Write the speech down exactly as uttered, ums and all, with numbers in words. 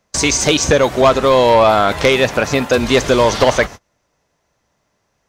seis cero cuatro, uh, Keires trescientos diez de los doce.